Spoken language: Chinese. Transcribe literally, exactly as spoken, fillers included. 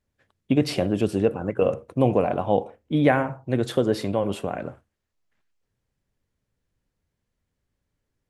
一个钳子就直接把那个弄过来，然后一压，那个车子形状就出来了。